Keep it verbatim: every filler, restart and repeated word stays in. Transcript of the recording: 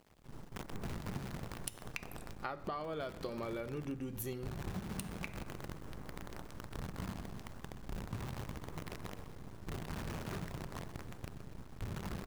Akpawo le tɔme le nuɖuɖu dim.